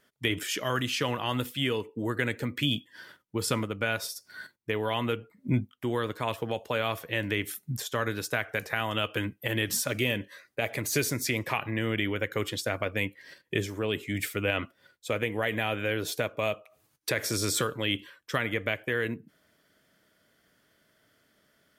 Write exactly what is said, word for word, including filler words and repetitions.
they've already shown on the field, we're going to compete with some of the best. They were on the door of the college football playoff, and they've started to stack that talent up. And, and it's, again, that consistency and continuity with a coaching staff, I think, is really huge for them. So I think right now there's a step up. Texas is certainly trying to get back there. And